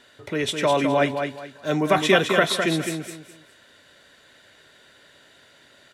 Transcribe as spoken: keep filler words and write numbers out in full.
replace Charlie White. And we've actually had a question